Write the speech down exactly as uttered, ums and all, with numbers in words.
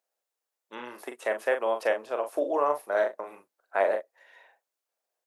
Ừm, thích chém sếp, đúng không? Chém cho nó phũ, đúng không? Đấy, ừm, hay đấy.